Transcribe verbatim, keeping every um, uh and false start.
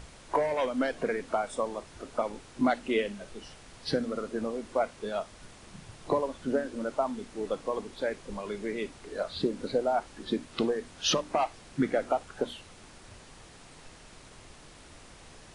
kolme metriä taisi olla tota, mäkiennätys. Sen verran siinä on hypätty ja kolmaskymmenesensimmäinen tammikuuta kolmekymmentäseitsemän oli vihitty ja siitä se lähti. Sitten tuli sota, mikä katkaisi